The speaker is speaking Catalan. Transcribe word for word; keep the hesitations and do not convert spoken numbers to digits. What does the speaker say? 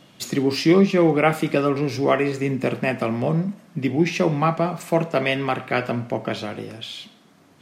La distribució geogràfica dels usuaris d'Internet al món dibuixa un mapa fortament marcat en poques àrees.